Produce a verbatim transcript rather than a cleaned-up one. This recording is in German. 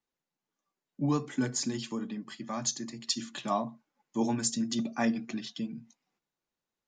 Urplötzlich wurde dem Privatdetektiv klar, worum es dem Dieb eigentlich ging.